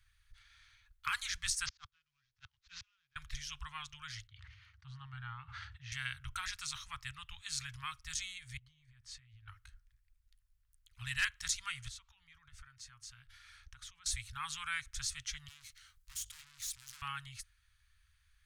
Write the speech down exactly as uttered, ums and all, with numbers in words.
aniž byste se odcizili lidem, kteří jsou pro vás důležití. To znamená, že dokážete zachovat jednotu i s lidma, kteří vidí věci jinak. Lidé, kteří mají vysokou míru diferenciace, tak jsou ve svých názorech, přesvědčeních, postojích, směřováních